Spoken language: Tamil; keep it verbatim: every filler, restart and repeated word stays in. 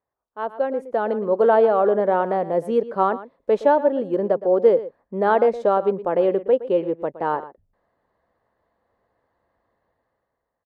ஆப்கானிஸ்தானின் முகலாய ஆளுநரான நசீர் கான் பெஷாவரில் இருந்தபோது நாடர் ஷாவின் படையெடுப்பை கேள்விப்பட்டார்.